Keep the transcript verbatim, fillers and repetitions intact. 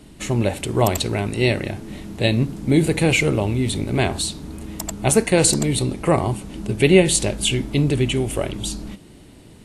from left to right around the area. Then move the cursor along using the mouse. As the cursor moves on the graph, the video steps through individual frames.